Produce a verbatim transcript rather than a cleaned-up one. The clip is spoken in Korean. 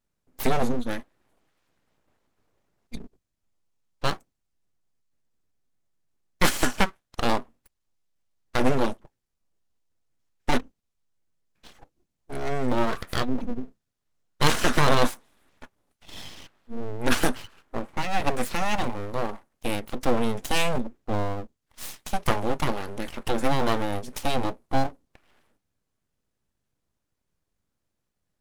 제가 무슨 줄 어? 어, 아닌 것 같아. 음, 뭐, 단, 음, 어, 상해, 근데 상해란 뭔가, 예, 보통 우리 케이크, 뭐, 케이크 안 먹다고 하는데, 가끔 생각나면 이제 케이크 먹고,